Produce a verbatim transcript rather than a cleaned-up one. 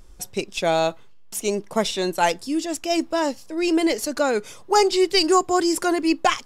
picture, asking questions like, you just gave birth three minutes ago. When do you think your body's going to be back